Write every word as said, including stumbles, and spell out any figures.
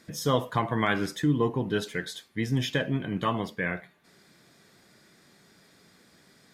itself comprises two local districts, Wiesenstetten and Dommelsberg.